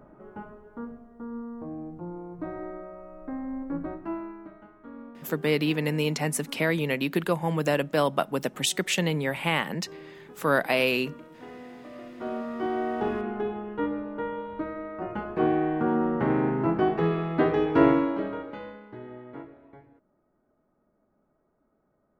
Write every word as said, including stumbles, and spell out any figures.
Forbid, even in the intensive care unit, you could go home without a bill, but with a prescription in your hand for a